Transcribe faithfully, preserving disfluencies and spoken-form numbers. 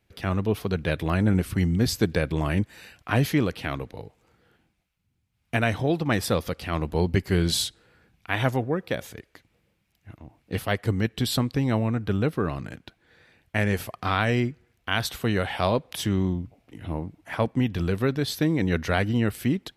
accountable for the deadline. And if we miss the deadline, I feel accountable. And I hold myself accountable because I have a work ethic. You know, if I commit to something, I want to deliver on it. And if I asked for your help to, you know, help me deliver this thing and you're dragging your feet,